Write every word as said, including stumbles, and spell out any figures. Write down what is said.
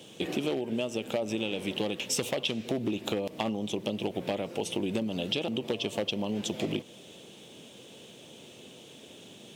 Urmează ca zilele viitoare să facem public anunțul pentru ocuparea postului de manager. După ce facem anunțul public,